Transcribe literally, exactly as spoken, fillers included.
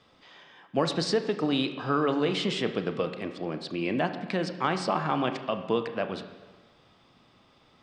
More specifically, her relationship with the book influenced me, and that's because I saw how much a book that was